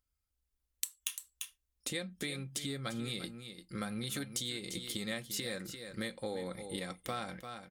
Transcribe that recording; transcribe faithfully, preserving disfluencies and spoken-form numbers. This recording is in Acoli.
Tyen piny tye mang'ich ma ng'icyo tye I kine acel me o I apar.